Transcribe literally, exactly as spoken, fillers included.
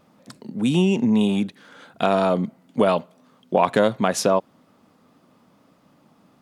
We need, um, well, Waka, myself,